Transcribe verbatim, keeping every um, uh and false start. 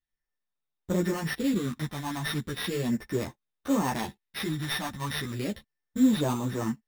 Продемонстрируем это на нашей пациентке. Клара, семьдесят восемь лет, не замужем.